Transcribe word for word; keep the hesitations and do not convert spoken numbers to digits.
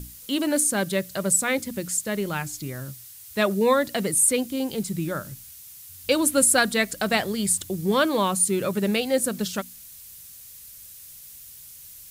even the subject of a scientific study last year that warned of its sinking into the earth. It was the subject of at least one lawsuit over the maintenance of the structure.